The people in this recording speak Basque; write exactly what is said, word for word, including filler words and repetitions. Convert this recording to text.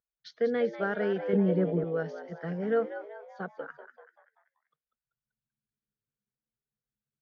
Hasten naiz barre egiten nire buruaz, eta gero, zapla.